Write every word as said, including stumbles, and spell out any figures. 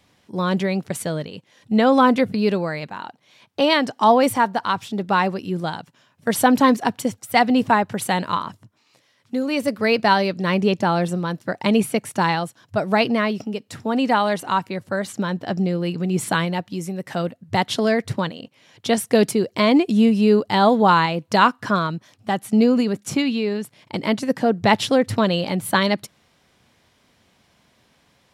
laundering facility. No laundry for you to worry about. And always have the option to buy what you love for sometimes up to seventy-five percent off. Nuuly is a great value of ninety-eight dollars a month for any six styles, but right now you can get twenty dollars off your first month of Nuuly when you sign up using the code Bachelor twenty. Just go to N U U L Y dot com, that's Nuuly with two U's, and enter the code Bachelor twenty and sign up to